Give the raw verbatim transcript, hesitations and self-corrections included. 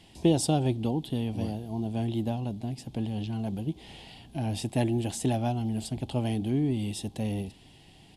P S A avec d'autres. Il y avait, ouais. On avait un leader là-dedans qui s'appelait Jean Labrie. Euh, c'était à l'Université Laval en mille neuf cent quatre-vingt-deux et c'était